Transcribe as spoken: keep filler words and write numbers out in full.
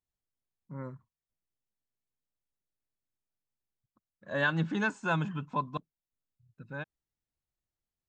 مم. يعني في ناس مش بتفضل. انت فاهم.